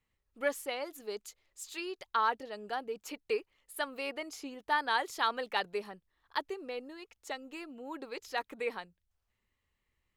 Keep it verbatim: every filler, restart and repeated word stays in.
Brussels ਵਿੱਚ street art ਰੰਗਾਂ ਦੇ ਛਿੱਟੇ ਸੰਵੇਦਨਸ਼ੀਲਤਾ ਨਾਲ ਸ਼ਾਮਿਲ ਕਰਦੇ ਹਨ ਅਤੇ ਮੈਨੂੰ ਇੱਕ ਚੰਗੇ ਮੂਡ ਵਿੱਚ ਰੱਖਦੇ ਹਨ।